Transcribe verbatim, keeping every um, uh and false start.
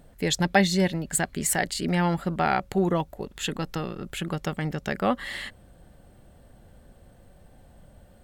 wiesz, na październik zapisać i miałam chyba pół roku przygotow- przygotowań do tego.